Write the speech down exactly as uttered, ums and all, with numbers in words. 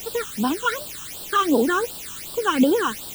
Bấm lắm. Hai ngủ đấy. Có vài đứa à?